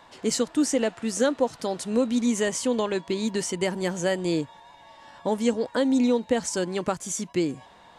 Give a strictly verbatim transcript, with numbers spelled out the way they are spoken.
Et surtout, c'est la plus importante mobilisation dans le pays de ces dernières années. Environ un million de personnes y ont participé.